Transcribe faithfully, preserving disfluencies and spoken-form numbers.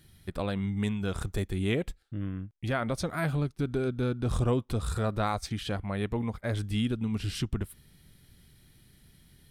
dit alleen minder gedetailleerd. Hmm. Ja, en dat zijn eigenlijk de, de, de, de grote gradaties, zeg maar. Je hebt ook nog S D, dat noemen ze super... De...